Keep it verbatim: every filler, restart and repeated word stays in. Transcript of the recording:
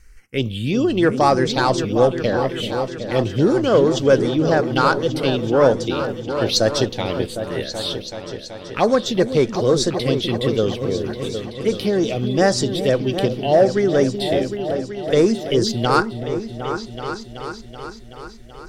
And you and your father's house will perish. And who knows whether you have not attained royalty for such a time as this. I want you to pay close attention to those words. They carry a message that we can all relate to. Faith is not